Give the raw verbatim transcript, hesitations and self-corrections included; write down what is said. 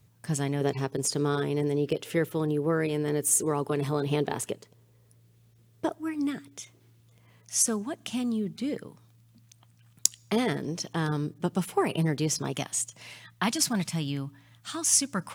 because I know that happens to mine. And then you get fearful and you worry, and then it's we're all going to hell in a handbasket. But we're not. So what can you do? And, um, but before I introduce my guest, I just want to tell you how super cool